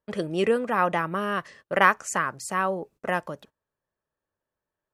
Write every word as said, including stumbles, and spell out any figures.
ถึงมีเรื่องราวดราม่ารักสามเศร้าปรากฏ